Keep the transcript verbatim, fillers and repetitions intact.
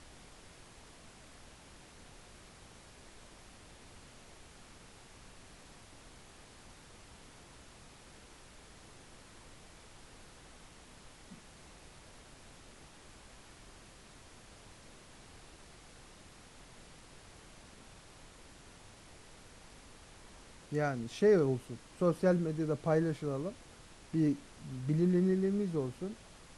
Yani şey olsun. Sosyal medyada paylaşılalım. Bir bilinirliğimiz olsun.